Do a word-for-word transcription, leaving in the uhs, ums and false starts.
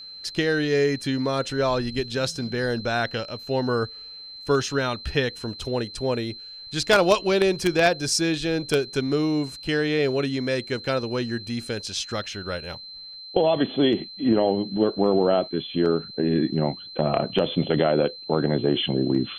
Carrier to Montreal. You get Justin Barron back, a, a former first-round pick from twenty twenty. Just kind of what went into that decision to, to move Carrier, and what do you make of kind of the way your defense is structured right now? Well, obviously, you know, where, where we're at this year, you know, uh, Justin's a guy that organizationally we've